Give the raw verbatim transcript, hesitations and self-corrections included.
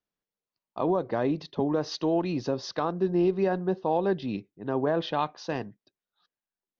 Our guide told us stories of Scandinavian mythology in a Welsh accent.